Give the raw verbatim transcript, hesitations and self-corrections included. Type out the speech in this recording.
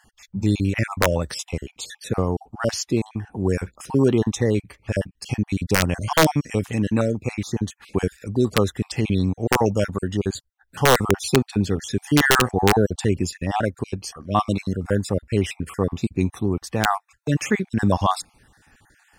the anabolic state. So resting with fluid intake that can be done at home if in a known patient with glucose-containing oral beverages. However, if symptoms are severe or oral take is inadequate or vomiting prevents our patient from keeping fluids down, then treatment in the hospital.